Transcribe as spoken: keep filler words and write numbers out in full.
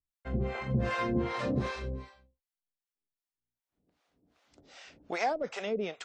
We have a Canadian